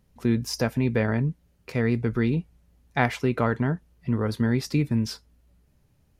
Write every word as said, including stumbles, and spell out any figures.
include Stephanie Barron, Carrie Bibry, Ashley Gardner, and Rosemary Stevens.